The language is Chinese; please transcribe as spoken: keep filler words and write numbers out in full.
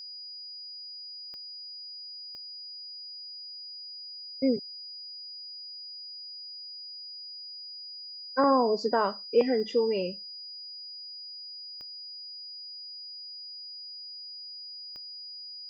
嗯，哦，我知道，也很出名。